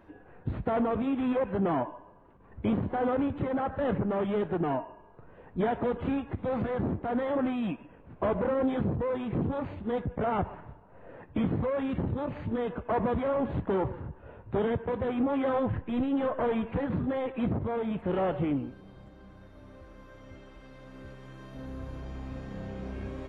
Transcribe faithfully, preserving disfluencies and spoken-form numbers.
stanowili jedno i stanowicie na pewno jedno, jako ci, którzy stanęli w obronie swoich słusznych praw i swoich słusznych obowiązków, które podejmują w imieniu ojczyzny i swoich rodzin.